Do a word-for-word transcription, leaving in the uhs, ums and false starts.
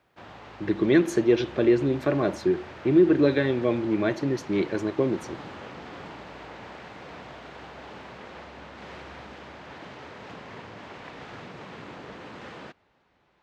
Документ содержит полезную информацию, и мы предлагаем вам внимательно с ней ознакомиться.